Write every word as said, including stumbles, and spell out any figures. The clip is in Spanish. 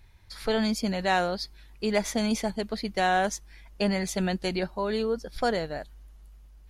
fueron incinerados y las cenizas depositadas en el cementerio Hollywood Forever.